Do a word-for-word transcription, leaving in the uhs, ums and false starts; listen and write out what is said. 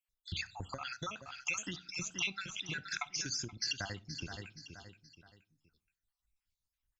Praxis zu gestalten, gestalten, gestalten, gestalten.